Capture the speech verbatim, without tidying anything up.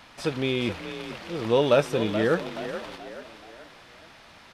It took me it was a little less than a year.